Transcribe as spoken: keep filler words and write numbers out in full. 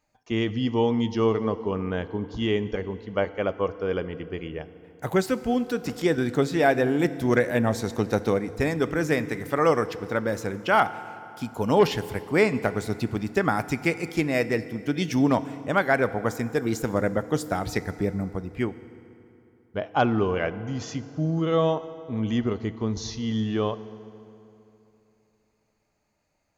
che vivo ogni giorno con, con chi entra e con chi varca la porta della mia libreria. A questo punto ti chiedo di consigliare delle letture ai nostri ascoltatori, tenendo presente che fra loro ci potrebbe essere già chi conosce, frequenta questo tipo di tematiche e chi ne è del tutto digiuno e magari dopo questa intervista vorrebbe accostarsi e capirne un po' di più. Beh, allora, di sicuro un libro che consiglio